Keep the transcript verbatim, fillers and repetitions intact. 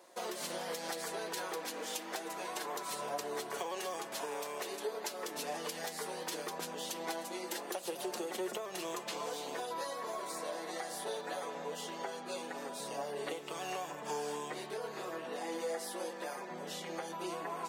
They don't know. They don't know. Like I swear down, but she might be